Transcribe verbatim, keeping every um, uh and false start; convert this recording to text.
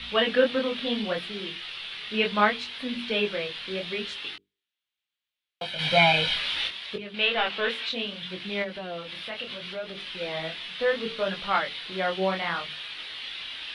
What a good little king was he! We have marched since daybreak, we have reached the day. We have made our first change with Mirabeau, the second with Robespierre, the third with Bonaparte. We are worn out.